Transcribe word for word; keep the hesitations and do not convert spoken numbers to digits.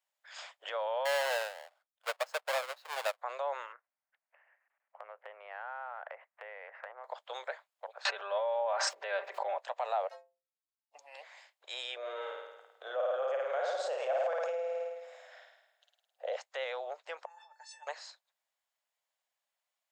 Yo, yo pasé por algo similar cuando, cuando tenía este, esa misma costumbre, por decirlo as- de- de- con otra palabra. Ujú. Y mm, lo, lo que primero sucedía fue que este, hubo un tiempo de vacaciones